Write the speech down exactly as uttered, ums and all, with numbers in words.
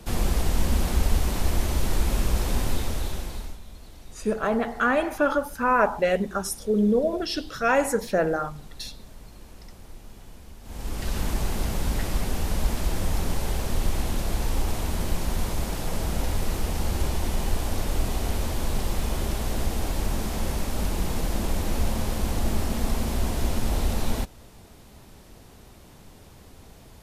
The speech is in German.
Für eine einfache Fahrt werden astronomische Preise verlangt.